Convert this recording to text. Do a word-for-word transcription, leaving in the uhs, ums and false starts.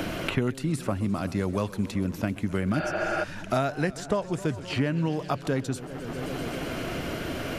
Securities. Fahim Adia, welcome to you and thank you very much. Uh, let's start with a general update as